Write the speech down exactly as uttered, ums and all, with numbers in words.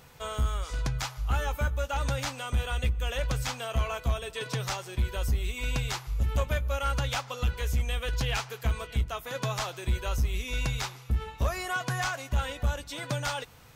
आया फेब दा महीना मेरा निकले पसीना रौला कॉलेज च हाजरी दा सी तो पेपरां दा यब लगे सीने विच अग कम कीता फे बहादरी दा सी होई ना तैयारी ताई पर्ची बना ली